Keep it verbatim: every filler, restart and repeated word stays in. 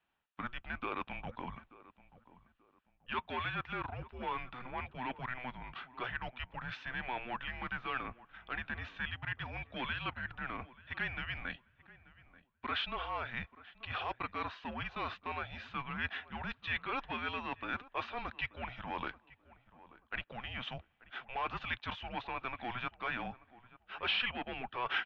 प्रदीपने दारातून डोकावलं. या कॉलेजातल्या रूपवान धनवान पोरापोरींमधून काही डोकी पुढे सिनेमा मॉडेलिंग मध्ये जाणं आणि त्यांनी सेलिब्रिटी होऊन कॉलेजला भेट देणं हे काही नवीन नाही. प्रश्न हा आहे की हा प्रकार सवयीचा असतानाही सगळे एवढे चेकळत बघायला जात आहेत असा नक्की कोण हिरवालाय. आणि कोणी असो, माझंच लेक्चर सुरू असताना त्यानं कॉलेजात काय यावं. अश्शील बाबा मोठा